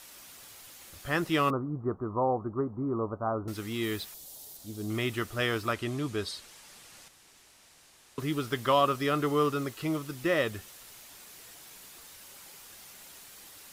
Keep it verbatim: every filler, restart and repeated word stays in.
The pantheon of Egypt evolved a great deal over thousands of years, even major players like Anubis. He was the god of the underworld and the king of the dead.